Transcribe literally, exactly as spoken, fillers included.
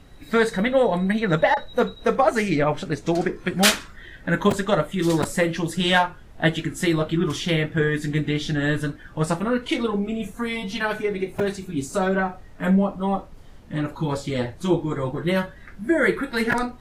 first come in, oh, I'm hearing the bat, the, the buzzer here. I'll shut this door a bit, bit more. And of course, they've got a few little essentials here. As you can see, like your little shampoos and conditioners and all stuff. Another cute little mini fridge, you know, if you ever get thirsty for your soda and whatnot. And of course, yeah, it's all good, all good. Now, very quickly, Helen,